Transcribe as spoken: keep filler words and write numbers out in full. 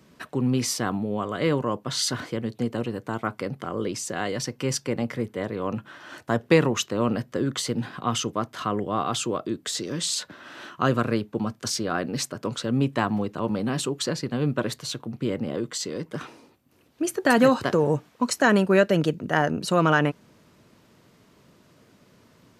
kuin missään muualla Euroopassa ja nyt niitä yritetään rakentaa lisää ja se keskeinen kriteeri on tai peruste on, että yksin asuvat haluaa asua yksiöissä aivan riippumatta sijainnista, että onko siellä mitään muita ominaisuuksia siinä ympäristössä kuin pieniä yksiöitä. Mistä tämä johtuu? Että, onko tämä niin kuin jotenkin tämä suomalainen